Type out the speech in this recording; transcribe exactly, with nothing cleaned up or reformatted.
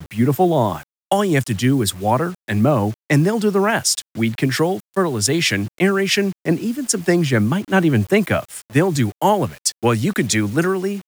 beautiful lawn. All you have to do is water and mow, and they'll do the rest. Weed control, fertilization, aeration, and even some things you might not even think of. They'll do all of it, while you can do literally